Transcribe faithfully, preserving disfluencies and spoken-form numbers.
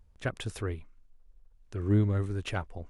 Chapter three. The Room Over the Chapel.